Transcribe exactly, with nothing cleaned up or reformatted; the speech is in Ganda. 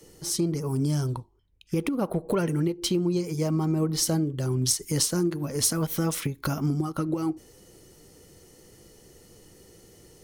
Sinde Onyango yatuuka ku kkula lino ne ttiimu ye eya Mamelodi Sundowns esangibwa e South Africa mu mwaka gwa